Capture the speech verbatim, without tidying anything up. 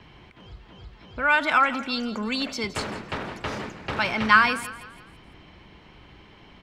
We're already, already being greeted by a nice